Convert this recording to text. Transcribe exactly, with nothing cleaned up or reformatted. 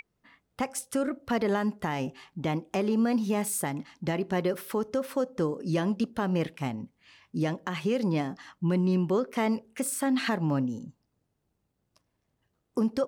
Tekstur pada lantai dan elemen hiasan daripada foto-foto yang dipamerkan, yang akhirnya menimbulkan kesan harmoni. Untuk